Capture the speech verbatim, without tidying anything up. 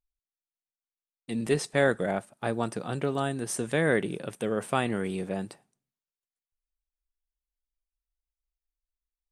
In this paragraph, I want to underline the severity of the refinery event.